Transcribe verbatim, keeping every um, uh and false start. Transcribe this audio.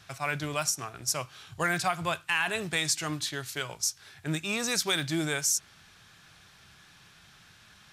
I thought I'd do a lesson on it. And so we're going to talk about adding bass drum to your fills. And the easiest way to do this